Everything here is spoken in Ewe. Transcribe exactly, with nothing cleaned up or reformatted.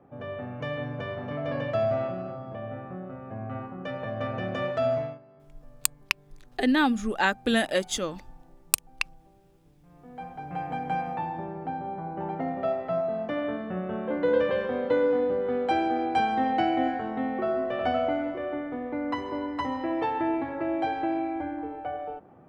Enam ru akple etsɔ.